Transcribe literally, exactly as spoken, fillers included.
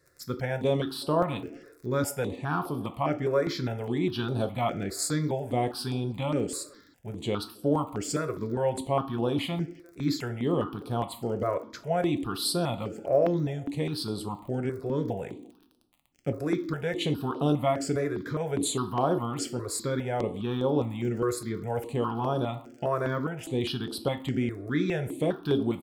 The pandemic started. Less than half of the population in the region have gotten a single vaccine dose. With just four percent of the world's population, Eastern Europe accounts for about twenty percent of all new cases reported globally. A bleak prediction for unvaccinated COVID survivors from a study out of Yale and the University of North Carolina. On average, they should expect to be reinfected with